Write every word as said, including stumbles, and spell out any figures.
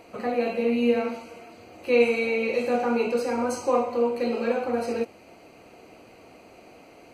calidad de vida, que el tratamiento sea más corto, que el número de colaciones